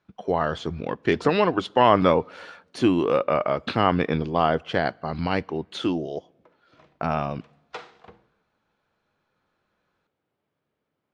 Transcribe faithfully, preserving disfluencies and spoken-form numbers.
acquire some more picks. I want to respond though to a, a comment in the live chat by Michael Toole. Um,